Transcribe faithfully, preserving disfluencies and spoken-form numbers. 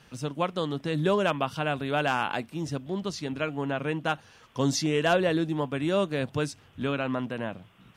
tercer cuarto, donde ustedes logran bajar al rival a, a quince puntos y entrar con una renta considerable al último periodo que después logran mantener.